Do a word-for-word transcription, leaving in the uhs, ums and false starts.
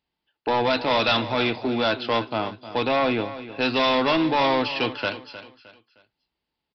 بابت آدم‌های خوب اطرافم خدایا هزاران بار شکرت.